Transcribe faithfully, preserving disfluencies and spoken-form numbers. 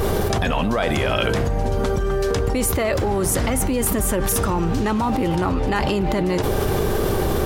and on radio. Vi ste uz S B S na srpskom, na mobilnom, na internetu.